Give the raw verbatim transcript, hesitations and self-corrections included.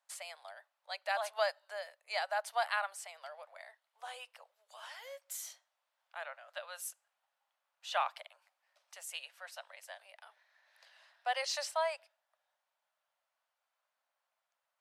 Sandler. Like, that's like, what the, yeah, that's what Adam Sandler would wear. Like, what? I don't know. That was shocking to see for some reason. Yeah. But it's just like,